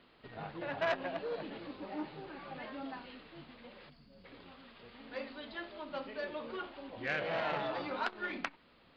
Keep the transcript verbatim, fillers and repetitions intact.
Ladies and gentlemen, that's Ted LeCoeur. Yes. Are you hungry?